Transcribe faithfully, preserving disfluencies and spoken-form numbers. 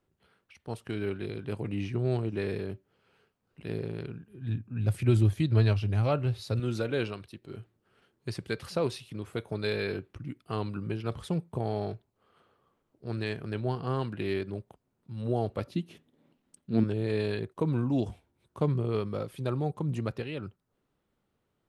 Je pense que les, les religions et les, les- la philosophie, de manière générale, ça nous allège un petit peu. Et c'est peut-être ça aussi qui nous fait qu'on est plus humble. Mais j'ai l'impression que quand on est, on est moins humble et donc moins empathique, on Mm. est comme lourd, comme euh, bah, finalement comme du matériel.